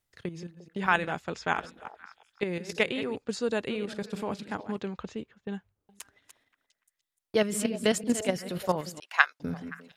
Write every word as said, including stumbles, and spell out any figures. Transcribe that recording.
krise. De har det i hvert fald svært. Øh, skal E U, betyder det, at E U skal stå forrest i kampen mod demokrati, Christina? Jeg vil sige, at Vesten skal stå forrest i kampen.